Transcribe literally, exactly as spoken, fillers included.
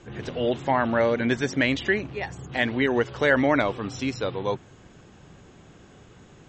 It's Old Farm Road, and is this Main Street? Yes. And we're with Claire Morneau from CISA, the local